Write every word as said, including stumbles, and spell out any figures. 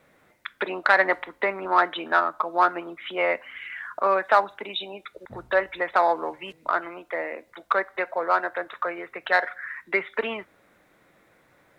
prin care ne putem imagina că oamenii fie uh, s-au sprijinit cu, cu tălpile sau au lovit anumite bucăți de coloană pentru că este chiar desprins